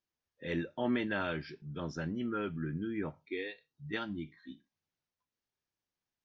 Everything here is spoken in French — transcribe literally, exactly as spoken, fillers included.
Elle emménage dans un immeuble new-yorkais dernier cri.